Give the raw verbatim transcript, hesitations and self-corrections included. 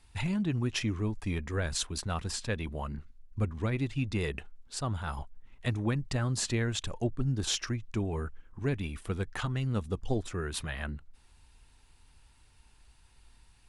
The hand in which he wrote the address was not a steady one, but write it he did, somehow, and went downstairs to open the street door, ready for the coming of the poulterer's man.